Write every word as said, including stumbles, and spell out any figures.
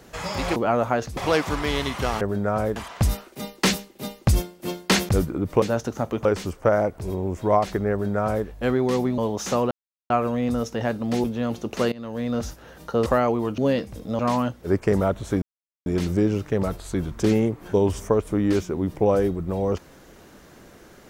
He could out of high school play for me anytime. Every night. The, the place, that's the type of place was packed. It was rocking every night. Everywhere we went, it was sold out arenas. They had to move gyms to play in arenas because the crowd we were went, you know, drawing. They came out to see the individuals, came out to see the team. Those first three years that we played with Norris.